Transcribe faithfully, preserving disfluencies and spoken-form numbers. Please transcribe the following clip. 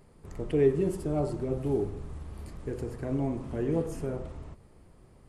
который единственный раз в году этот канон поется